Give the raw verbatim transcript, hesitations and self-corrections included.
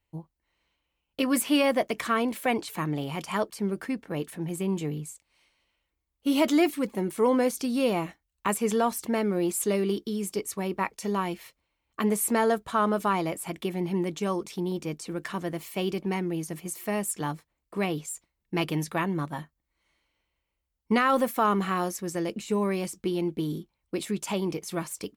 It was here that the kind French family had helped him recuperate from his injuries. He had lived with them for almost a year, as his lost memory slowly eased its way back to life, and the smell of Parma violets had given him the jolt he needed to recover the faded memories of his first love, Grace, Megan's grandmother. Now the farmhouse was a luxurious B and B, which retained its rustic